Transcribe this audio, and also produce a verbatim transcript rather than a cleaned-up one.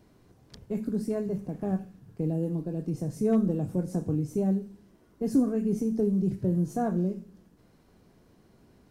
Es crucial destacar que la democratización de la fuerza policial es un requisito indispensable